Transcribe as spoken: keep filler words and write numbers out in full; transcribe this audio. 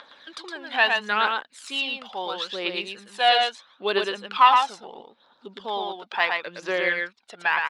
gentleman has not seen Polish ladies and says what is impossible. The Pole with the pipe observed to Max